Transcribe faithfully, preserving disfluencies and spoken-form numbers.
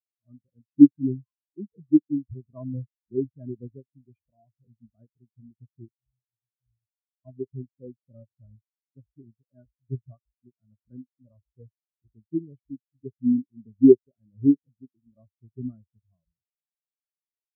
und äh, Studien und Entwicklungsprogramme, welche eine Übersetzung der Sprache und die weitere Kommunikation. Aber wir können stolz darauf sein, dass wir unser ersten Kontakt mit einer fremden Rasse, mit dem Fingerspitzengefühl und der Würde einer hochentwickelten Rasse gemeistert haben.